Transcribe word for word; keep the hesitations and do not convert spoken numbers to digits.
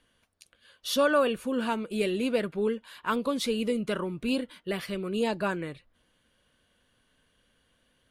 Solo el Fulham y el Liverpool han conseguido interrumpir la hegemonía gunner.